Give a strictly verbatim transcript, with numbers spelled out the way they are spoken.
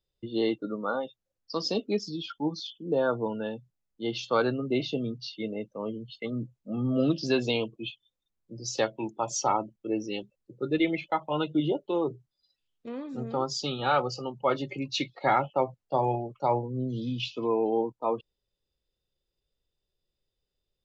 e tudo mais, são sempre esses discursos que levam, né? E a história não deixa mentir, né? Então a gente tem muitos exemplos do século passado, por exemplo, que poderíamos ficar falando aqui o dia todo. Então, Uhum. assim, ah, você não pode criticar tal, tal, tal ministro ou tal